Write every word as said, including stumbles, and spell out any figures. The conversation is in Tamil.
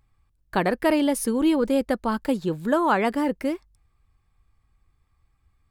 கடற்கரைல சூரிய உதயத்த பாக்க எவ்ளோ அழகா இருக்கு.